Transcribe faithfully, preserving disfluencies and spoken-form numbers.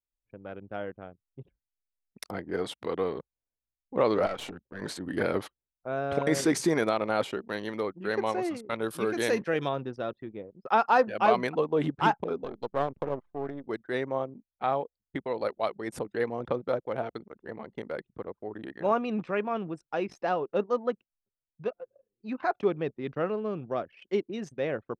in that entire time. I guess, but uh, what other asterisk rings do we have? Uh, twenty sixteen is not an asterisk ring, even though Draymond say, was suspended for a game. You could say Draymond is out two games. I, I, yeah, I, I mean, look, look, he, he I, played, look, LeBron put up forty with Draymond out. People are like, "What? Wait till Draymond comes back. What happens when Draymond came back? He put up forty again." Well, I mean, Draymond was iced out. Uh, like, the you have to admit the adrenaline rush. It is there for